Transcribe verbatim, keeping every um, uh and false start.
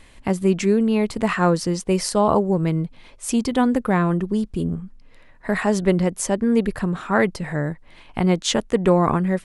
As they drew near to the houses, they saw a woman seated on the ground weeping. Her husband had suddenly become hard to her and had shut the door on her